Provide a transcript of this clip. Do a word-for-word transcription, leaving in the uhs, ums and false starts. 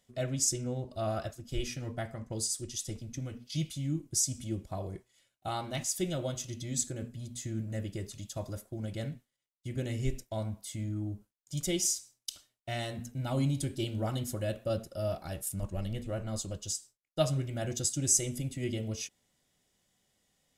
every single uh, application or background process which is taking too much G P U or C P U power. Um, next thing I want you to do is going to be to navigate to the top left corner again. You're going to hit onto details, and now you need your game running for that, but uh, I'm not running it right now, so that just doesn't really matter. Just do the same thing to your game, which